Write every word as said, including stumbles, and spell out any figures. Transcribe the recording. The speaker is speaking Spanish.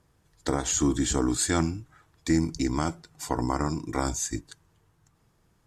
Tras su disolución, Tim y Matt formaron Rancid.